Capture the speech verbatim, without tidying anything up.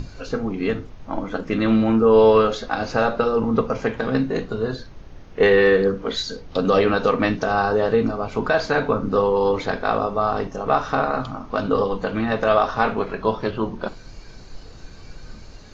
lo hace muy bien. Vamos, o sea, tiene un mundo, se ha adaptado al mundo perfectamente, entonces eh, pues cuando hay una tormenta de arena va a su casa, cuando se acaba va y trabaja, cuando termina de trabajar pues recoge su